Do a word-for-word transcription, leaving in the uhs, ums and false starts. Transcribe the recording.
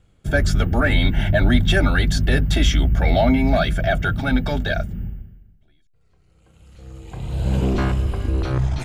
affects the brain and regenerates dead tissue, prolonging life after clinical death.